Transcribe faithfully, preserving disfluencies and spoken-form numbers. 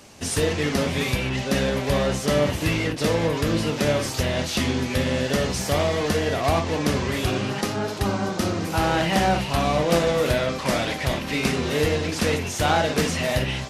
Mississippi Ravine, there was a Theodore Roosevelt statue made of solid aquamarine. I have hollowed out quite a comfy living space inside of his head.